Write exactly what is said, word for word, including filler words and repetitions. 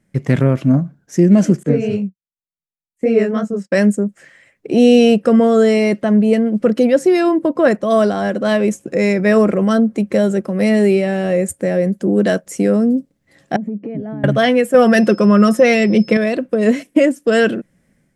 Qué terror, ¿no? Sí, es más suspenso. Sí, sí, es más suspenso. Y como de también, porque yo sí veo un poco de todo, la verdad, he vis- eh, veo románticas, de comedia, este, aventura, acción. Así que la Ujú. verdad en ese momento, como no sé ni qué ver, pues puedo